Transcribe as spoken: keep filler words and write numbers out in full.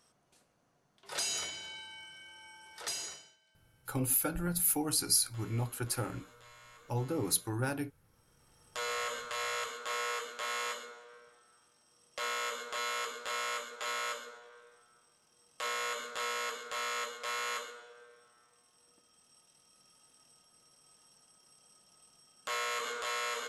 Confederate forces would not return, although sporadic